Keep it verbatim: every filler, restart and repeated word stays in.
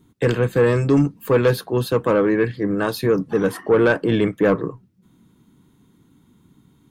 El referéndum fue la excusa para abrir el gimnasio de la escuela y limpiarlo.